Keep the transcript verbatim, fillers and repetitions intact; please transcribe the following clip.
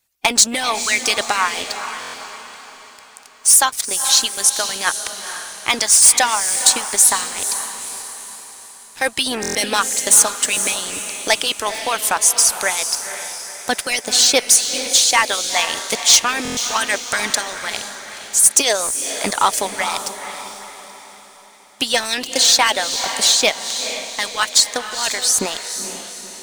and nowhere did abide. Softly she was going up, and a star or two beside. Her beams bemocked the sultry main, like April hoarfrost spread. But where the ship's huge shadow lay, the charmed water burnt alway, still and awful red. Beyond the shadow of the ship, I watched the water snake,